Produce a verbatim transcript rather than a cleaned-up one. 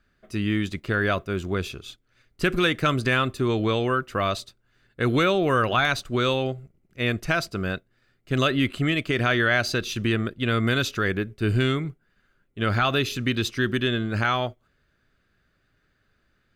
to use to carry out those wishes. Typically, it comes down to a will or a trust. A will or a last will and testament can let you communicate how your assets should be, you know, administrated, to whom, you know, how they should be distributed, and how